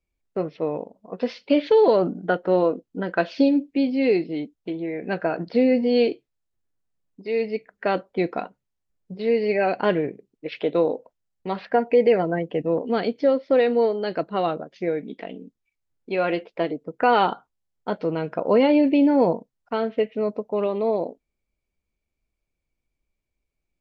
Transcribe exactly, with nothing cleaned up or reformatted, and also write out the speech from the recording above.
そうそう。私手相だと、なんか神秘十字っていう、なんか十字、十字架っていうか、十字があるんですけど、マスカケではないけど、まあ一応それもなんかパワーが強いみたいに言われてたりとか、あとなんか親指の関節のところの